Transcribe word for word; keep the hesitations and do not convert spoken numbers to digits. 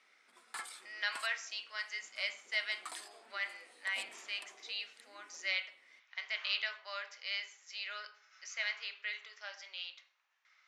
Number sequence is S seven two one nine six three four Z and the date of birth is seventh April two thousand eight.